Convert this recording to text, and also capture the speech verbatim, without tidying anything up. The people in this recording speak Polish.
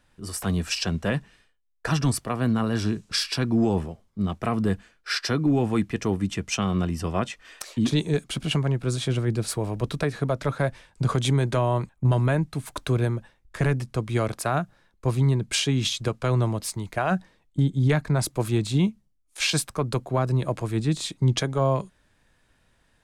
zostanie wszczęte, każdą sprawę należy szczegółowo, naprawdę szczegółowo i pieczołowicie przeanalizować. I... Czyli, przepraszam panie prezesie, że wejdę w słowo, bo tutaj chyba trochę dochodzimy do momentu, w którym kredytobiorca powinien przyjść do pełnomocnika i jak na spowiedzi wszystko dokładnie opowiedzieć, niczego